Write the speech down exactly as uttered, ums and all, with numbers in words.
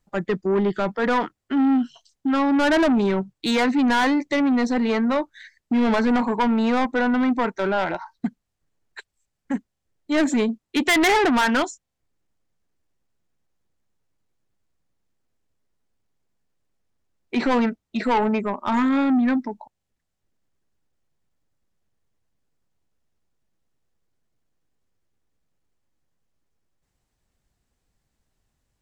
parte pública, pero mm, no, no era lo mío. Y al final terminé saliendo, mi mamá se enojó conmigo, pero no me importó, la verdad. Y así. ¿Y tenés hermanos? Hijo, ún- hijo único. Ah, mira un poco.